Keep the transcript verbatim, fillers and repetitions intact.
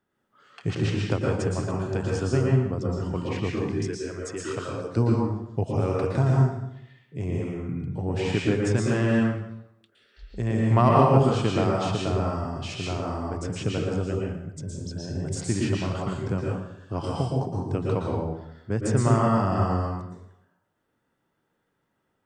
יש לי שליטה בעצם על כמות היצרים, ואז אני יכול לשלוט אם זה באמת יהיה חלל גדול, או חלל קטן, או שבעצם מה האורך של היצרים, זה מצליל לי שם אנחנו יותר רחוק או יותר קרוב. בעצם